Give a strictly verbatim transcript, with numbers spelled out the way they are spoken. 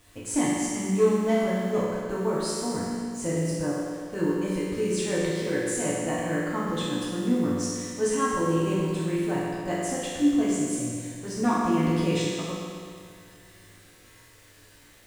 "Except, and you'll never look the worse for it," said Isabel, who, if it pleased her to hear it said that her accomplishments were numerous, was happily able to reflect that such complacency was not the indication of a